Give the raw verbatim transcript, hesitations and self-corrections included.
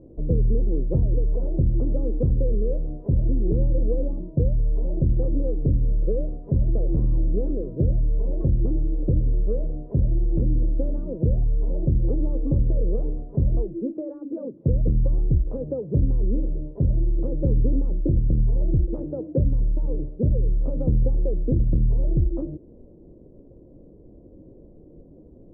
This nigga was right. Let's go. He gon' drop that hit. He know the way I fit. Fake me a bitch grip. So high, damn the red. I keep pushing frick. He turn on wet. Who won't smoke, say what? Oh, get that off your chest. Turned up with my niggas. Turned up with my bitch. Turned up in my soul. Yeah, cause I got that bitch.